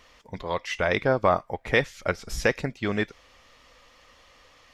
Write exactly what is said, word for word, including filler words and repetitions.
Unter Rod Steiger war O'Keefe als Second Unit